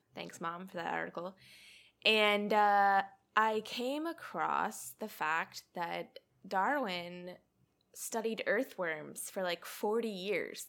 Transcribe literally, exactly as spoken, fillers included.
Thanks, Mom, for that article. And uh, I came across the fact that Darwin studied earthworms for like forty years.